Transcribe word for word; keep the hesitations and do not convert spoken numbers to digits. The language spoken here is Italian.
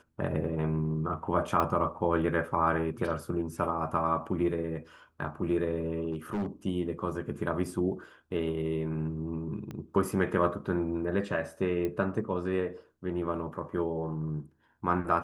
ehm, accovacciato a raccogliere, fare, tirare sull'insalata, pulire, a pulire i frutti, le cose che tiravi su e mm, poi si metteva tutto in- nelle ceste e tante cose venivano proprio mm, mandate